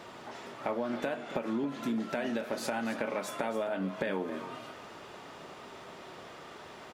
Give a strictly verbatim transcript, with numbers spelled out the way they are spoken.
aguantat per l'últim tall de façana que restava en peu.